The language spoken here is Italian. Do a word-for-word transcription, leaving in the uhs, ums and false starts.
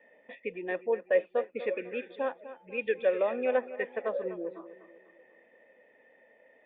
Dotti di una folta e soffice pelliccia grigio-giallognola spessata sul muso.